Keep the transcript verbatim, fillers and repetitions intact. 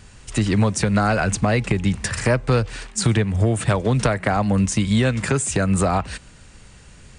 richtig emotional, als Maike die Treppe zu dem Hof herunterkam und sie ihren Christian sah.